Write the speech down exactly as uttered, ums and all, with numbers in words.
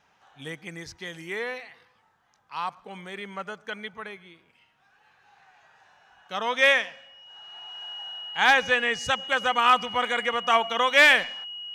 लेकिन इसके लिए आपको मेरी मदद करनी पड़ेगी। करोगे? ऐसे नहीं, सबके सब हाथ ऊपर करके बताओ, करोगे?